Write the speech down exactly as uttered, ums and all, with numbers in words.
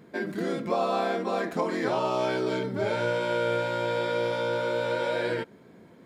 And goodbye, my Coney Island Bay.